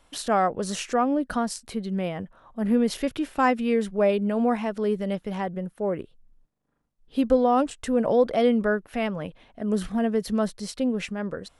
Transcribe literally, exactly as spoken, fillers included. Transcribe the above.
Star was a strongly constituted man, on whom his fifty-five years weighed no more heavily than if it had been forty. He belonged to an old Edinburgh family, and was one of its most distinguished members.